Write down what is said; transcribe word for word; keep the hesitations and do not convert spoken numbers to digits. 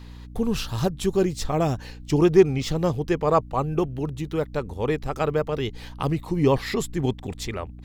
কোনও সাহায্যকারী ছাড়া চোরেদের নিশানা হতে পারা পাণ্ডববর্জিত একটা ঘরে থাকার ব্যাপারে আমি খুবই অস্বস্তি বোধ করছিলাম।